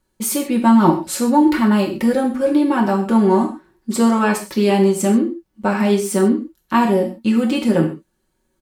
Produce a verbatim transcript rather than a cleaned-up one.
एसे बिबाङाव सुबुं थानाय धोरोमफोरनि मादाव दङ ज'र'आस्ट्रियानिज्म, बाहायइज्म आरो इहुदी धोरोम।